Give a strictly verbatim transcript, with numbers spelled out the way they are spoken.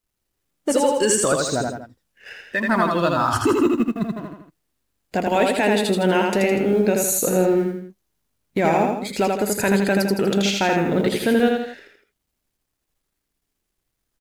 So ist Deutschland. Denk mal drüber nach. Da brauche ich gar nicht drüber nachdenken. Das, ähm, ja, ich glaube, das kann ich ganz gut unterschreiben. Und ich finde,